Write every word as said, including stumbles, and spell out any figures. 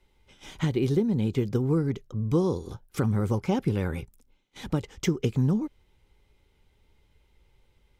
had eliminated the word bull from her vocabulary, but to ignore